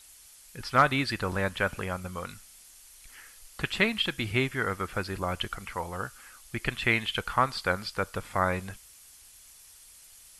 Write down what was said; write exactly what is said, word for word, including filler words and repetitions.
It's not easy to land gently on the moon. To change the behavior of a fuzzy logic controller, we can change the constants that define